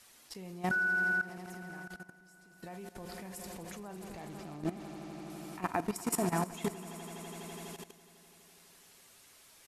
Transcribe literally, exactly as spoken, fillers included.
Čenia, zdravý podcast počúvali pravidelne a aby ste sa naučili